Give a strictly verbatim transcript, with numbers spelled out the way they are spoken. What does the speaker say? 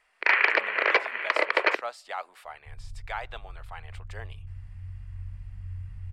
Millions of investors trust Yahoo Finance to guide them on their financial journey.